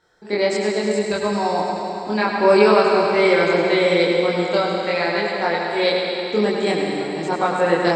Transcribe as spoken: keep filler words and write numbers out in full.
Quería decirte que necesito como un apoyo bastante, bastante bonito, bastante grande, saber que tú me entiendes, ¿no? Esa parte de